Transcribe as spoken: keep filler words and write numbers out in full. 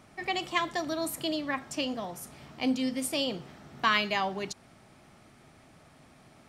You're going to count the little skinny rectangles and do the same. Find out which